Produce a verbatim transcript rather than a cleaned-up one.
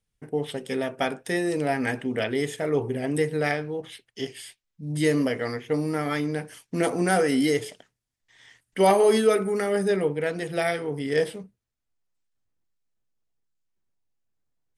cosa, que la parte de la naturaleza, los grandes lagos, es bien bacano, son una vaina, una, una belleza. ¿Tú has oído alguna vez de los grandes lagos y eso?